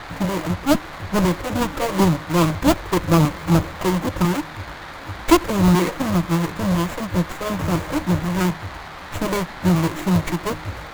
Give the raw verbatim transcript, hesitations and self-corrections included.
Nhận thức và để cho đi con đường đoàn kết Việt Nam lập công quốc hóa. Kết hợp nghĩa khoa học và hệ văn hóa dân tộc Sơn Phật Quốc một hai. Sau đây là nội dung chi tiết.